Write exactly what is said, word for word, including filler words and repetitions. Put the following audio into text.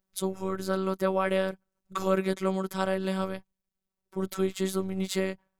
चौफट जाल्लो त्या वाड्यार घर घेतलो म्हूण थारायल्लें हांवें, पूण थंयचे जमनीचे